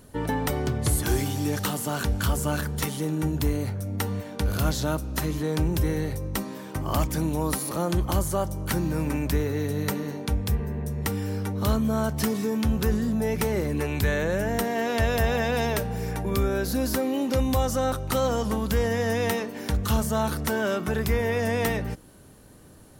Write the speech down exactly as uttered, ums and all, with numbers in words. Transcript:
Söyle Kazak, Kazak tilinde, gajap tilinde, atың озған азат күніңде. Ана тілін білмегеніңде, өз өзіңді мазақ қылуде, қазақты бірге